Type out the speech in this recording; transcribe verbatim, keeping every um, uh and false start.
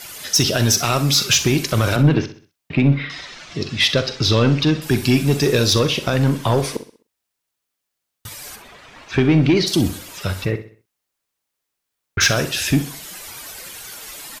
sich eines Abends spät am Rande des ging, der die Stadt säumte, begegnete er solch einem Auf. »Für wen gehst du?« fragte er. »Bescheid, füg